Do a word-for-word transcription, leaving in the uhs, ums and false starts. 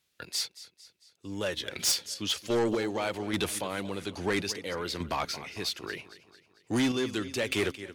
Legends, whose four-way rivalry defined one of the greatest eras in boxing history, relive their decade of